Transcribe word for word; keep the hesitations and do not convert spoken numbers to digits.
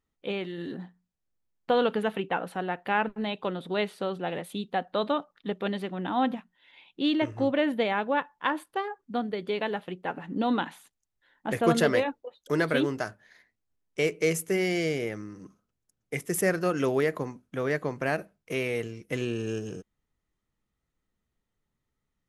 el, todo lo que es la fritada, o sea, la carne con los huesos, la grasita, todo, le pones en una olla y le Ujú. cubres de agua hasta donde llega la fritada, no más. Hasta donde Escúchame, llega, pues, una ¿sí? pregunta. E- Este, mm, este cerdo lo voy a, com- lo voy a comprar el, el,